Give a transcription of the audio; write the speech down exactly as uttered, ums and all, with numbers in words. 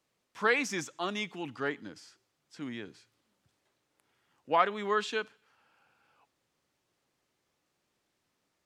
Praise is unequaled greatness. That's who he is. Why do we worship?